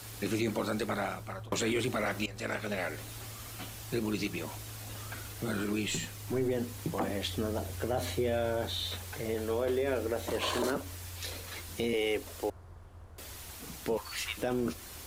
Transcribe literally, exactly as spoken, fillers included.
Eso es importante para, para todos ellos y para la clientela general del municipio. Bueno, Luis. Muy bien, pues nada, gracias eh, Noelia, gracias Ana, eh, por, por citarnos